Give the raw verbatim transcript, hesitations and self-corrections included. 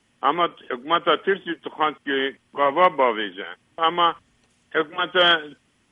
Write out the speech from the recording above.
اما حکومت ترسی تخوان که قوا باویجه اما حکومت